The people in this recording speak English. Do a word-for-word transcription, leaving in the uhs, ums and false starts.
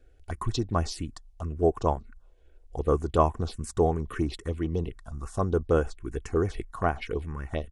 I quitted my seat and walked on, although the darkness and storm increased every minute, and the thunder burst with a terrific crash over my head.